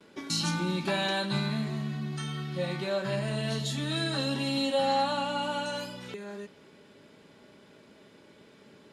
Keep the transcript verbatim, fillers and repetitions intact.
시간은 해결해 주리라.